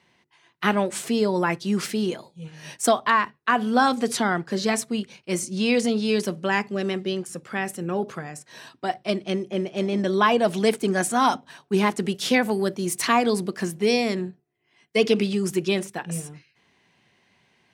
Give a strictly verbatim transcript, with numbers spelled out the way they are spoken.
I don't feel like you feel. Yeah. So I, I love the term because, yes, we it's years and years of Black women being suppressed and oppressed. But and, and, and, and in the light of lifting us up, we have to be careful with these titles because then they can be used against us. Yeah.